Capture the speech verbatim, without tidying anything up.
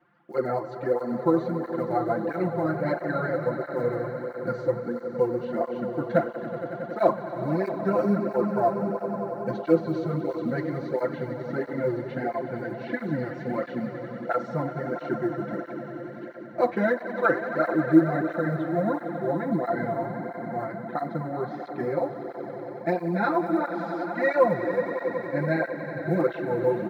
without scale in person because I've identified that area of the photo as something Photoshop should protect. So, when it doesn't work properly, it's just as simple as making a selection, saving it as a channel, and then choosing that selection as something that should be protected. Okay, great. That would do my transform for me, my, uh, my content over scale. And now that scale in that bush, or those